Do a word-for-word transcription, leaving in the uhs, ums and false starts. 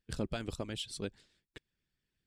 אלפיים וחמש עשרה.